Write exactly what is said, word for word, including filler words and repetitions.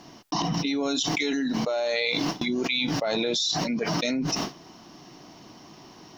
He was killed by Eurypylus in the tenth.